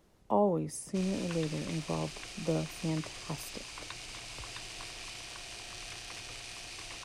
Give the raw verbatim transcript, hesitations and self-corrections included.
always, sooner or later, involved the fantastic.